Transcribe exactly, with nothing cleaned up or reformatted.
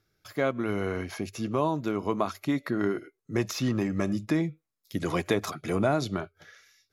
Remarquable, euh, effectivement, de remarquer que médecine et humanité, qui devrait être un pléonasme,